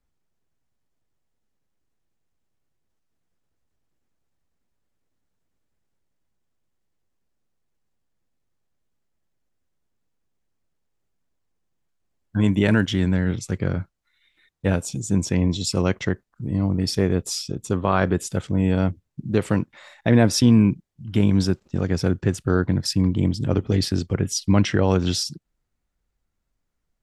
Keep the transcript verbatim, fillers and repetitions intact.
I mean, the energy in there is like a, yeah, it's, it's insane. It's just electric. You know, when they say that's it's a vibe, it's definitely uh different. I mean, I've seen games that, like I said, Pittsburgh, and I've seen games in other places, but it's Montreal is just